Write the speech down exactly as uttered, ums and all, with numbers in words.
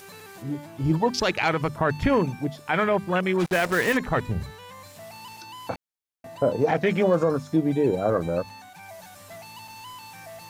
he looks like out of a cartoon, which I don't know if Lemmy was ever in a cartoon. Uh, yeah, I think he was on a Scooby-Doo. I don't know.